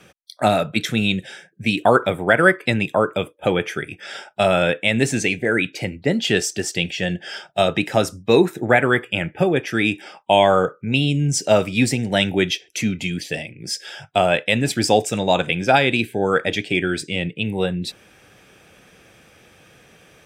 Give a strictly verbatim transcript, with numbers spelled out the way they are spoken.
Uh, between the art of rhetoric and the art of poetry. Uh, and this is a very tendentious distinction uh, because both rhetoric and poetry are means of using language to do things. Uh, and this results in a lot of anxiety for educators in England